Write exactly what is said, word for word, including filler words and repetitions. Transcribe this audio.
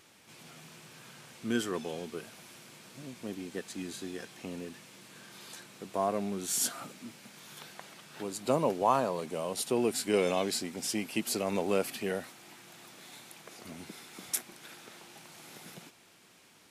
miserable, but maybe it gets easy to get painted. The bottom was was done a while ago. Still looks good. Obviously you can see it keeps it on the lift here.